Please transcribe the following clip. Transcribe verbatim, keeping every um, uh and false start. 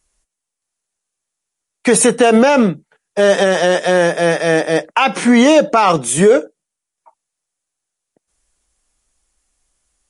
que c'était même euh, euh, euh, euh, euh, appuyé par Dieu,